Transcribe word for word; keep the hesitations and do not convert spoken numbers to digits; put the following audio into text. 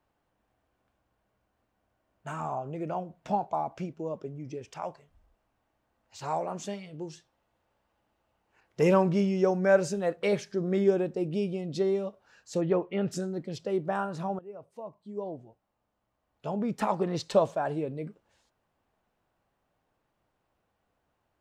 No, nigga, don't pump our people up and you just talking. That's all I'm saying, Boosie. They don't give you your medicine, that extra meal that they give you in jail, so your insulin can stay balanced, homie. They'll fuck you over. Don't be talking this tough out here, nigga.